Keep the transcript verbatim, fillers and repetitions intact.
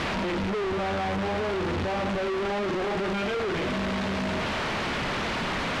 It flew right on one over the top, they was open and everything.